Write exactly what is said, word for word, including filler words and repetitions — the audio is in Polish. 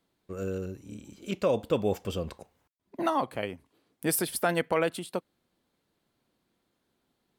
I to, to było w porządku. No okej. Okay. Jesteś w stanie polecić to?